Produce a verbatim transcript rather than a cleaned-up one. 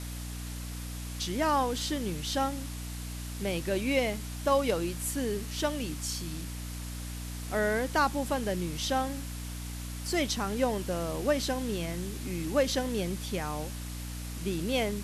只要是女生，每个月都有一次生理期，而大部分的女生最常用的卫生棉与卫生棉条里面